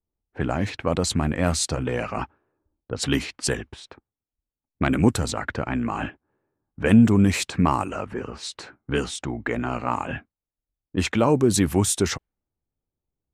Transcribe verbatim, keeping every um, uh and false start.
Vielleicht war das mein erster Lehrer, das Licht selbst. Meine Mutter sagte einmal: »Wenn du nicht Maler wirst, wirst du General.« Ich glaube, sie wusste schon,